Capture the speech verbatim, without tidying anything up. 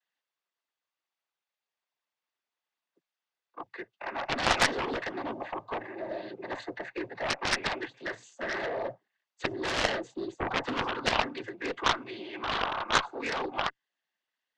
أوكي، أنا أنا عايز أقول لك إن أنا بافكّر بنفس التفكير بتاعك، وإن عندي اختلاف في ال في في وجهات النظر اللي عندي في البيت وعندي مع مع أخويا ومع